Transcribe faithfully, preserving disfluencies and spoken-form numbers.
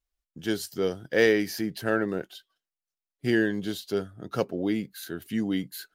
just the A A C tournament here in just a, a couple weeks or a few weeks.